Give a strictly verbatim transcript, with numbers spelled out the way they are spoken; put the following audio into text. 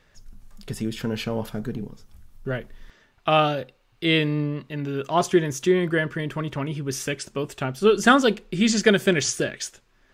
because he was trying to show off how good he was. Right. Uh, in in the Austrian and Styrian Grand Prix in twenty twenty, he was sixth both times. So it sounds like he's just going to finish sixth.